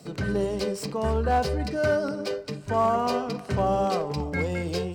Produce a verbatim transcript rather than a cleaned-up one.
The place called Africa, far, far away.